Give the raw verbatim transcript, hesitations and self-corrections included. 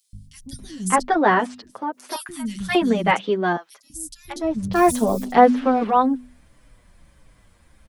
At the last, Klopstock said plainly that he loved, and I startled as for a wrong